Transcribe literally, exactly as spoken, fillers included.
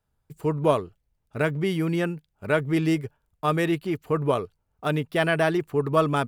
football, rugby union, rugby league, अमेरिकी football अनि क्यानाडाली फुटबलमा